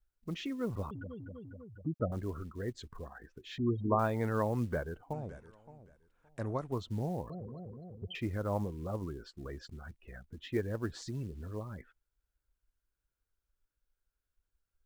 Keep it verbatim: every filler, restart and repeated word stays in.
When she revived, she found to her great surprise that she was lying in her own bed at home. And what was more, that she had on the loveliest lace nightcap that she had ever seen in her life.